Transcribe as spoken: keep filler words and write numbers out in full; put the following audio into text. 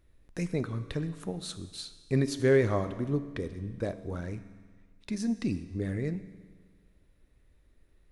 They think I'm telling falsehoods, and it's very hard to be looked at in that way. It is indeed, Marion.